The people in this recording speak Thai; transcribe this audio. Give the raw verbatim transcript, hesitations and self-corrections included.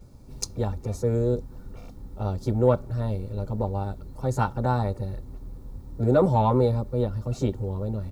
อยากจะซื้อครีมนวดให้แล้วก็บอกว่าค่อยสระก็ได้แต่หรือน้ำหอมมีครับก็อยากให้เขาฉีดหัวไว้หน่อย